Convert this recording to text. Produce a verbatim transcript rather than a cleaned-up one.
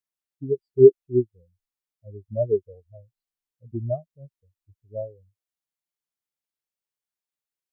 He went straight to his room at his mother's old house, and did not breakfast with the Rowlands.